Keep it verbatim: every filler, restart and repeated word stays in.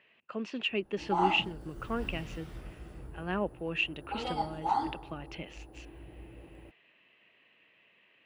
Concentrate the solution of meconic acid, allow a portion to crystallize and apply tests.